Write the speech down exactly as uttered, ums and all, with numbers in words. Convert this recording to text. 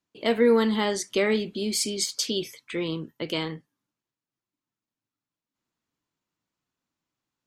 Everyone has Gary Busey's teeth dream again.